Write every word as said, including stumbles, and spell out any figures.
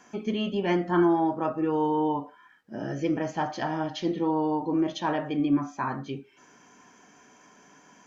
metri diventano proprio, eh, sembra stare al centro commerciale a vendere massaggi.